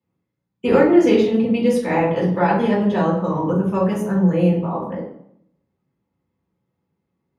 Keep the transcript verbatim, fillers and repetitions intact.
The organization can be described as broadly evangelical with a focus on lay involvement.